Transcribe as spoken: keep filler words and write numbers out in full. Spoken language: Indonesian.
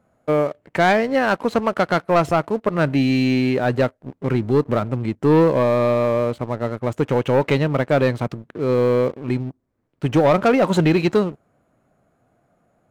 Uh, kayaknya aku sama kakak kelas aku pernah diajak ribut berantem gitu uh, sama kakak kelas tuh cowok-cowok, kayaknya mereka ada yang satu uh, lim tujuh orang kali, aku sendiri gitu.